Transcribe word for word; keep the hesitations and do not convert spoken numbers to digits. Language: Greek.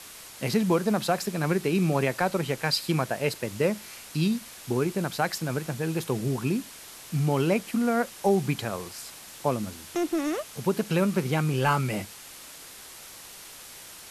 Εσείς μπορείτε να ψάξετε και να βρείτε ή μοριακά τροχιακά σχήματα ες φάιβ ή μπορείτε να ψάξετε να βρείτε, αν θέλετε, στο Google Molecular Orbitals. Όλα μαζί. Mm-hmm. Οπότε πλέον, παιδιά, μιλάμε.